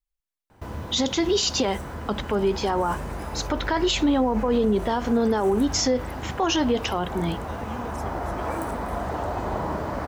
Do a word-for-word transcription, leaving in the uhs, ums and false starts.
Rzeczywiście, odpowiedziała. Spotkaliśmy ją oboje niedawno na ulicy w porze wieczornej.